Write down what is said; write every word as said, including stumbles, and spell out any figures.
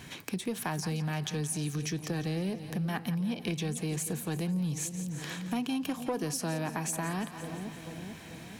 که توی فضای مجازی وجود داره به معنی اجازه استفاده نیست، مگه اینکه خود صاحب اثر